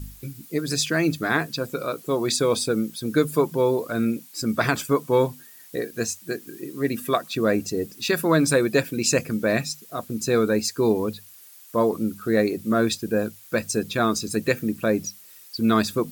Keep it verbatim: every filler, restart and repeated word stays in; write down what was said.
it was a strange match. I, th- I thought we saw some, some good football and some bad football. It, this, it really fluctuated. Sheffield Wednesday were definitely second best up until they scored. Bolton created most of the better chances. They definitely played some nice football.